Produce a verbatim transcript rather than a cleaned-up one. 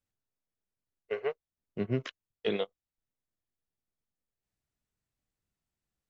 Mhm. Mhm. Genau.